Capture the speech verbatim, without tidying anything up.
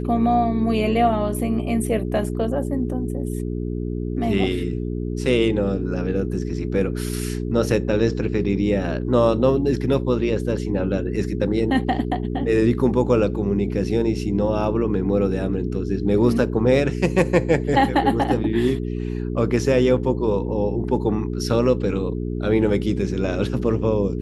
como muy elevados en, en ciertas cosas, entonces mejor. Sí, sí, no, la verdad es que sí, pero no sé, tal vez preferiría, no, no, es que no podría estar sin hablar, es que también me dedico un poco a la comunicación y si no hablo me muero de hambre, entonces me gusta comer, me gusta vivir, aunque sea ya un poco, o un poco solo, pero a mí no me quites el habla, por favor.